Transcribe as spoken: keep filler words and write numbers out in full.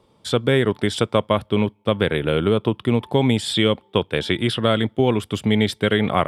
Beirutissa tapahtunutta verilöylyä tutkinut komissio totesi Israelin puolustusministerin